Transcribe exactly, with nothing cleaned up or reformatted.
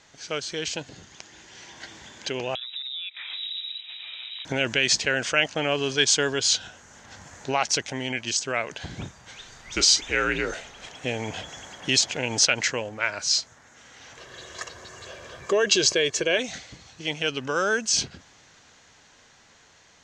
Association. Do a lot. And they're based here in Franklin, although they service lots of communities throughout this area in eastern central Mass. Gorgeous day today. You can hear the birds.